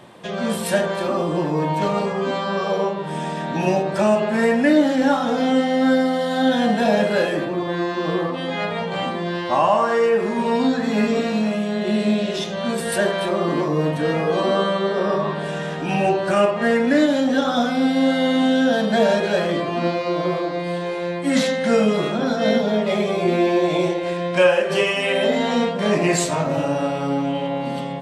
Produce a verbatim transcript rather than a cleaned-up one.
सचो जो मुख बिन न रहो आए हुए इश्क सचो जो मुख बिन न रहो इश्क हाणे कजे कहसा